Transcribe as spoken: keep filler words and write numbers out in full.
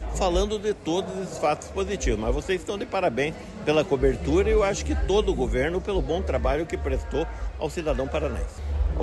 Falando de todos esses fatos positivos, mas vocês estão de parabéns pela cobertura e eu acho que todo o governo pelo bom trabalho que prestou ao cidadão paranaense.